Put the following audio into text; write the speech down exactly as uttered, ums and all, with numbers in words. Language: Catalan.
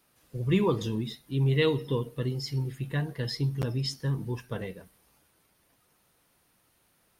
Obriu els ulls i mireu tot per insignificant que a simple vista vos parega.